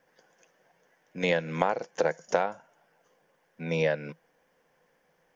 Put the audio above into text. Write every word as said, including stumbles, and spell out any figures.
Ni en mar tractar, ni en